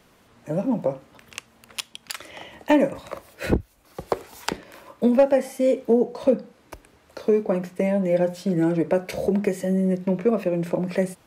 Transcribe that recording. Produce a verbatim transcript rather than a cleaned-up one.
Vraiment pas. Alors, on va passer au creux. Creux, coin externe et racine. Hein. Je ne vais pas trop me casser la nénette non plus, on va faire une forme classique.